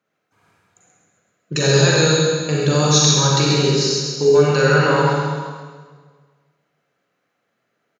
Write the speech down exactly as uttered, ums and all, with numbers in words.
Gallagher endorsed Martinez, who won the runoff.